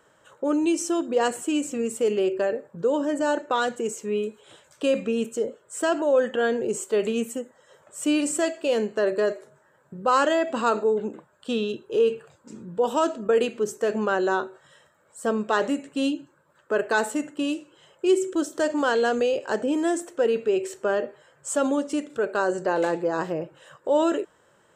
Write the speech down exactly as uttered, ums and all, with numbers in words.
उन्नीस सौ बयासी ईस्वी से लेकर दो हज़ार पाँच ईस्वी के बीच सबऑल्टर्न स्टडीज़ शीर्षक के अंतर्गत बारह भागों की एक बहुत बड़ी पुस्तक माला संपादित की प्रकाशित की। इस पुस्तक माला में अधीनस्थ परिप्रेक्ष्य पर समुचित प्रकाश डाला गया है और